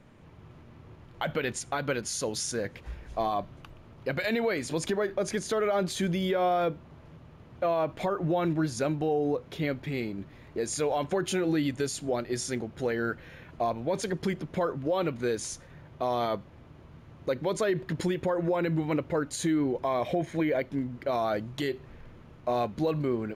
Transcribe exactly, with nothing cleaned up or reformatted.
I bet it's I bet it's so sick. Uh, yeah, but anyways, let's get right, let's get started on to the uh, uh, part one Resemble campaign. Yeah, so unfortunately this one is single player. Uh, but once I complete the part one of this, uh, like once I complete part one and move on to part two, uh, hopefully I can uh, get uh, Blood Moon